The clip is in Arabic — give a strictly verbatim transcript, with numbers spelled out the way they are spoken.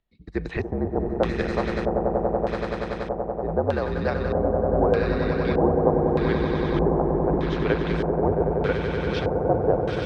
بت بتحس إن أنت مستمتع صح؟ إنما لو اللعب و وكيبورد ومش مركّز وأنت مش هتستمتع.